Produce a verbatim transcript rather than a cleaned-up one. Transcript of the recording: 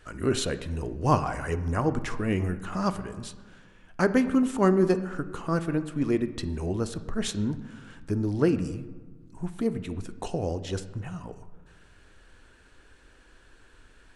On your side to know why I am now betraying her confidence, I beg to inform you that her confidence related to no less a person than the lady who favored you with a call just now.